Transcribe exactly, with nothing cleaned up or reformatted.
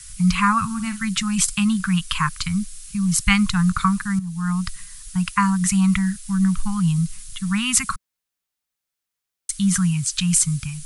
and how it would have rejoiced any great captain who was bent on conquering the world like Alexander or Napoleon to raise a as easily as Jason did.